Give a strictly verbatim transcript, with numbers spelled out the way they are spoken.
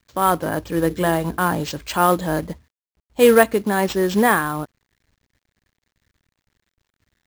father through the glaring eyes of childhood. He recognizes now